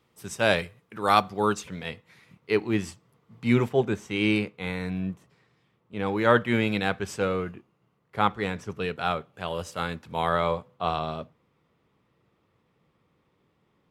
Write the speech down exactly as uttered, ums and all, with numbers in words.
to say. It robbed words from me. It was beautiful to see, and you know, we are doing an episode comprehensively about Palestine tomorrow. Uh,